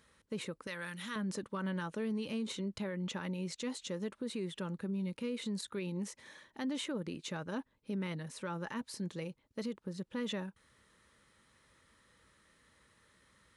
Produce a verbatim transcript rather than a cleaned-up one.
They shook their own hands at one another in the ancient Terran Chinese gesture that was used on communication screens, and assured each other, Jimenez rather absently, that it was a pleasure.